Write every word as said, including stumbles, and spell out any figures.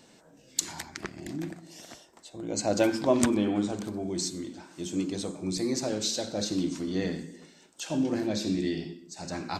아멘. 자, 우리가 사 장 후반부 내용을 살펴보고 있습니다. 예수님께서 공생의 사역 시작하신 이후에 처음으로 행하신 일이 사 장